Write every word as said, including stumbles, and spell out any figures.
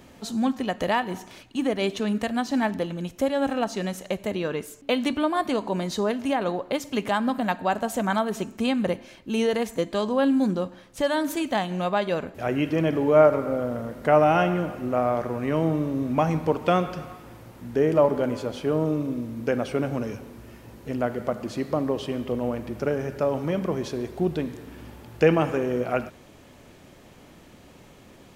multilaterales y derecho internacional del Ministerio de Relaciones Exteriores. El diplomático comenzó el diálogo explicando que en la cuarta semana de septiembre líderes de todo el mundo se dan cita en Nueva York. Allí tiene lugar uh, cada año la reunión más importante de la Organización de Naciones Unidas, en la que participan los ciento noventa y tres Estados miembros y se discuten temas de alto